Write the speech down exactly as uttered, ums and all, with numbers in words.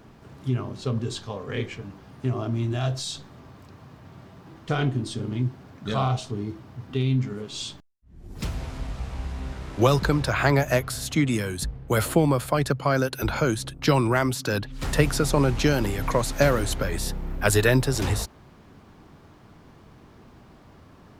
you know, some discoloration. You know, I mean, that's time-consuming, yeah. costly, dangerous. Welcome to Hangar X Studios, where former fighter pilot and host John Ramstead takes us on a journey across aerospace as it enters an historic.